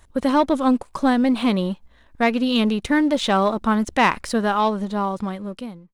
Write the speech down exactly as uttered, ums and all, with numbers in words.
With the help of Uncle Clem and Henny, Raggedy Andy turned the shell upon its back so that all the dolls might look in.